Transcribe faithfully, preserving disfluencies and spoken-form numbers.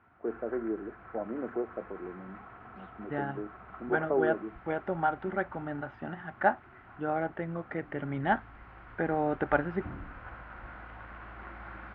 cuesta seguirlo, o a mí me cuesta por lo menos. No, no ya. Tengo, tengo bueno, voy a, voy a tomar tus recomendaciones acá. Yo ahora tengo que terminar, pero ¿te parece si